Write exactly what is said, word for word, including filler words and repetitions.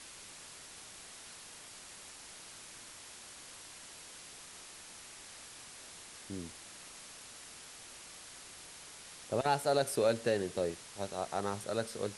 مم. طب انا هسألك سؤال تاني. طيب هت... انا هسألك سؤال